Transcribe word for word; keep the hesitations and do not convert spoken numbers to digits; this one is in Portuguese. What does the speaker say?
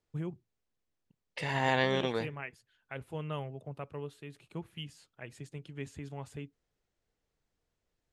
Morreu. Não Caramba. obedecer mais. Aí ele falou, não, vou contar pra vocês o que que eu fiz. Aí vocês têm que ver se vocês vão aceitar.